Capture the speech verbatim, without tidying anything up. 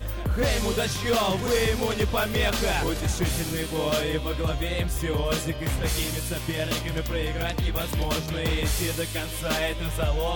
Хей, мудачьё, вы ему не помеха. Утешительный бой, во главе эм си Озик. И с такими соперниками проиграть невозможно. Идти до конца — это залог